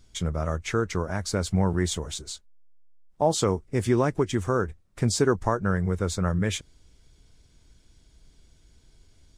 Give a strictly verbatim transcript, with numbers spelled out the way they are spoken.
about our church or access more resources. Also, if you like what you've heard, consider partnering with us in our mission.